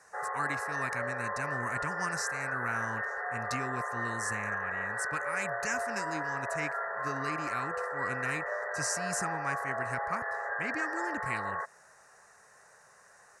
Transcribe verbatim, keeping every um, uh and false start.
already feel like I'm in that demo where I don't want to stand around and deal with the Lil Xan audience, but I definitely want to take the lady out for a night to see some of my favorite hip-hop. Maybe I'm willing to pay a little bit.